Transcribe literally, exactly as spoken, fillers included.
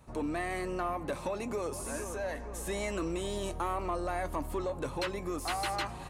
A man of the Holy Ghost. Seeing me, all my life I'm full of the Holy Ghost. uh.